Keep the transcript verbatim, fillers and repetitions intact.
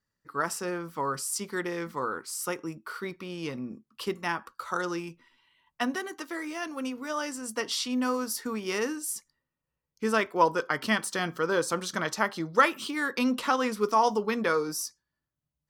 aggressive or secretive or slightly creepy and kidnap Carly. And then at the very end, when he realizes that she knows who he is, he's like, well, th- I can't stand for this. I'm just going to attack you right here in Kelly's with all the windows.